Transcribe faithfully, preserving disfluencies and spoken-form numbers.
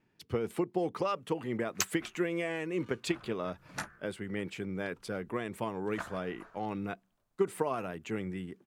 Perth Football Club, talking about the fixturing and in particular, as we mentioned, that uh, grand final replay on Good Friday during the